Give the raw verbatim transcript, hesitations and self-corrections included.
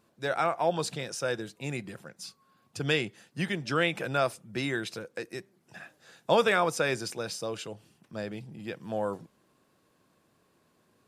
there, I almost can't say there's any difference. To me, you can drink enough beers to it. it the only thing I would say is it's less social. Maybe you get more